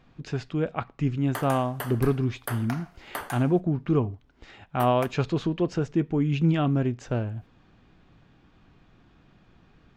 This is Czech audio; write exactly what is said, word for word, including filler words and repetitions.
cestuje aktivně za dobrodružstvím anebo kulturou. Často jsou to cesty po Jižní Americe,